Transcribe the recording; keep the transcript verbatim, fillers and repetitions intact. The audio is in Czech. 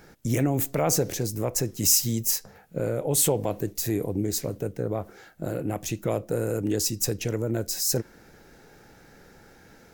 Jenom v Praze přes dvacet tisíc osob. A teď si odmyslete třeba například měsíce červenec.